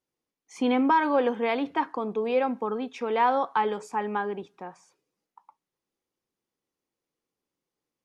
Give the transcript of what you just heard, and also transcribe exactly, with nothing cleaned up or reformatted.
Sin embargo, los realistas contuvieron por dicho lado a los almagristas.